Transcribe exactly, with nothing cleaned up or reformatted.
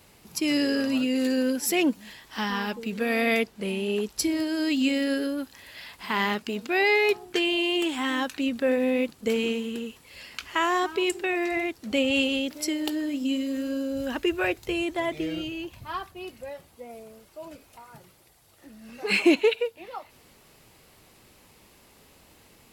to you. Sing. Happy birthday to you. Happy birthday, happy birthday. Happy birthday to you. Happy birthday, Daddy. Happy birthday. It's only five.